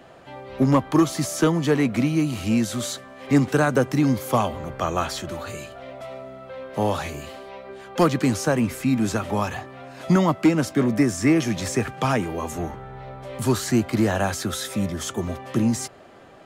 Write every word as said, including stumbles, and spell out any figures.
Uma procissão de alegria e risos, entrada triunfal no palácio do rei. Ó rei, pode pensar em filhos agora, não apenas pelo desejo de ser pai ou avô. Você criará seus filhos como príncipes.